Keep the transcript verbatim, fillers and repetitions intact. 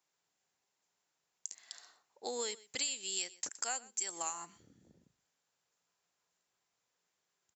ой привет как дела